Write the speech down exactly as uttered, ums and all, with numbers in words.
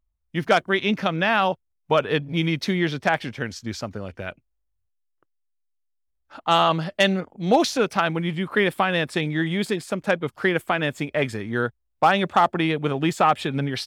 You've got great income now, but it, you need two years of tax returns to do something like that. Um, and most of the time when you do creative financing, you're using some type of creative financing exit. You're buying a property with a lease option, then you're